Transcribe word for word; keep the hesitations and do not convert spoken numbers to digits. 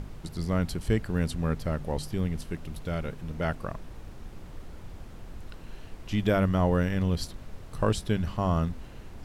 is designed to fake a ransomware attack while stealing its victim's data in the background. G-Data malware analyst Karsten Hahn